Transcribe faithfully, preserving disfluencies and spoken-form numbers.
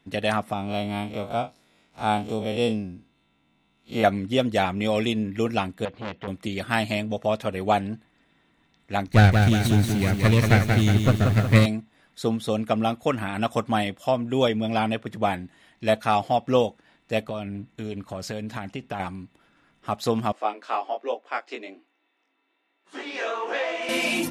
จะได้รับฟังรายงานเกี่ยวกับอ่าโจไบเดนเยี่ยมเยี่ยมยามนิวออร์ลีนส์รุนหลังเกิดเหตุโจมตีร้ายแรงบ่พอเท่าใดวันหลังจากที่สูญเสียคฤหาสน์ที่ต้นสังเพลงสมสนกำลังค้นหาอนาคตใหม่พร้อมด้วยเมืองลาวในปัจจุบันและข่าวรอบโลกแต่ก่อนอื่นขอเชิญท่านติดตามรับชมรับฟังข่าวรอบโลกภาคที่หนึ่ง